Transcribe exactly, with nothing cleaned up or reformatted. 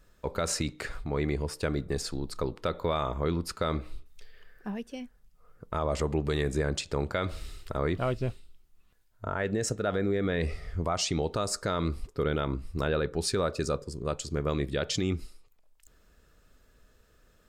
Okasík. Mojimi hostiami dnes sú Ľudská Luptáková. Ahoj Ľudská. Ahojte. A váš obľúbenec Janči Tonka. Ahoj. Ahojte. A aj dnes sa teda venujeme vašim otázkam, ktoré nám naďalej posielate, za to, za čo sme veľmi vďační.